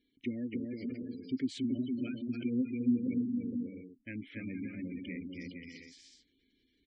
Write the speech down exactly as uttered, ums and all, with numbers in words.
dark, took a small flat door and found behind the gates.